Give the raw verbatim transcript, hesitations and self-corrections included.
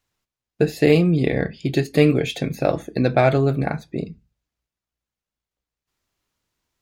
The same year he distinguished himself in the Battle of Naseby.